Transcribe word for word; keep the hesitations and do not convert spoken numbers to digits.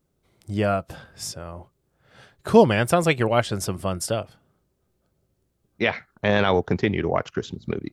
Yup. So cool, man. Sounds like you're watching some fun stuff. Yeah, and I will continue to watch Christmas movies.